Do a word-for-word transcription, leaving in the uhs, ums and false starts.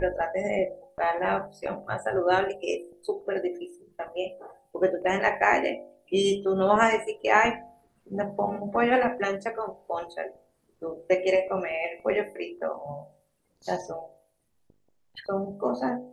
pero trates de buscar la opción más saludable, que es súper difícil también, porque tú estás en la calle y tú no vas a decir que ay, nos pongo un pollo a la plancha con concha, tú te quieres comer pollo frito o, o sea, son, son cosas